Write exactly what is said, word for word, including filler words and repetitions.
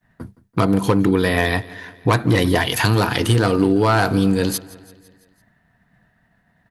มันเป็นคนดูแลวัดใหญ่ๆทั้งหลายที่เรารู้ว่ามีเงิน